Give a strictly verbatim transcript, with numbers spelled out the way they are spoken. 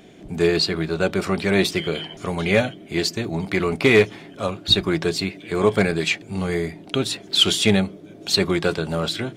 de securitate pe frontiera estică. România este un pilon cheie al securității europene, deci noi toți susținem securitatea noastră